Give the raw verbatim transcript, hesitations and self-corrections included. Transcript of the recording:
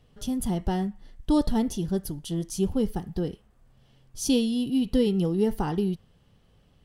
天才班，多团体和组织集会反对。谢伊欲对纽约法律